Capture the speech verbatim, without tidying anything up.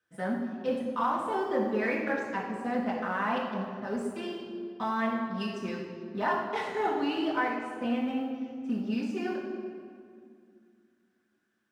It's also the very first episode that I am hosting on YouTube. Yep, we are expanding to YouTube